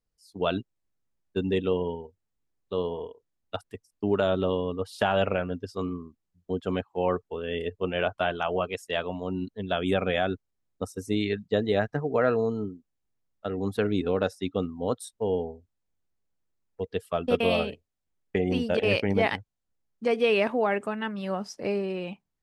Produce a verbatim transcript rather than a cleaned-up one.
visual, donde lo, lo- las texturas, lo- los shaders realmente son mucho mejor. Podés poner hasta el agua que sea como en, en la vida real. No sé si ya llegaste a jugar algún, algún servidor así con mods o, o te falta todavía Eh, sí, experimenta- llegué- experimentar. ya, ya llegué a jugar con amigos. eh,